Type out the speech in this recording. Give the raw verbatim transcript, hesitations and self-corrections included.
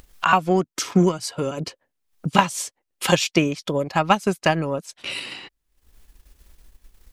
Avo-Tours hört. Was verstehe ich drunter? Was ist da los?